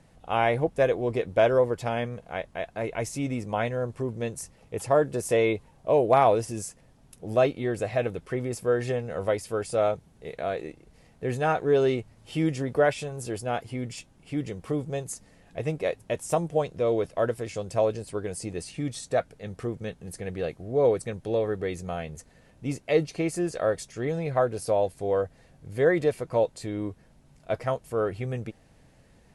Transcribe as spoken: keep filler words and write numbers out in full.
I hope that it will get better over time. I, I, I see these minor improvements. It's hard to say, oh, wow, this is light years ahead of the previous version or vice versa. Uh, there's not really huge regressions. There's not huge, huge improvements. I think at, at some point, though, with artificial intelligence, we're going to see this huge step improvement, and it's going to be like, whoa, it's going to blow everybody's minds. These edge cases are extremely hard to solve for, very difficult to account for human beings.